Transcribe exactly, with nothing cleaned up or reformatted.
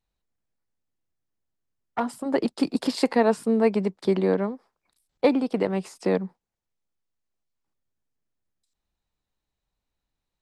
Aslında iki, iki şık arasında gidip geliyorum. elli iki demek istiyorum.